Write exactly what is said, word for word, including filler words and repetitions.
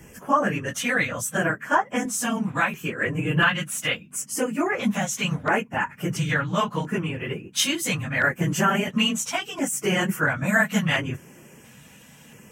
Quality materials that are cut and sewn right here in the United States. So you're investing right back into your local community. Choosing American Giant means taking a stand for American manufacturing.